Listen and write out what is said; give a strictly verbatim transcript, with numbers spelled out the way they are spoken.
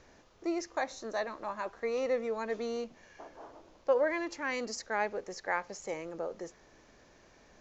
these questions. I don't know how creative you want to be, but we're going to try and describe what this graph is saying about this